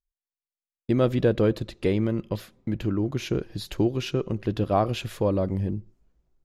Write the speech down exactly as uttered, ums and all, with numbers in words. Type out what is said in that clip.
Immer wieder deutet Gaiman auf mythologische, historische und literarische Vorlagen hin.